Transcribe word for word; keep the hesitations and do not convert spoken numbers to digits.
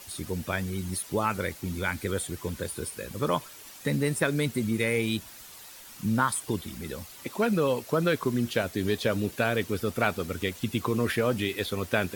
i compagni di squadra e quindi anche verso il contesto esterno, però tendenzialmente direi nasco timido. E quando, quando hai cominciato invece a mutare questo tratto, perché chi ti conosce oggi, e sono tante